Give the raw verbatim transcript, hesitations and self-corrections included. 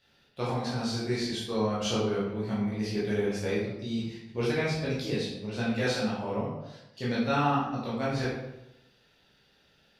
Το είχαμε ξανασυζητήσει στο επεισόδιο που είχαμε μιλήσει για το real estate, ότι μπορείς να κάνεις επενοικίαση. Μπορείς να νοικιάσεις ένα χώρο και μετά να τον κάνεις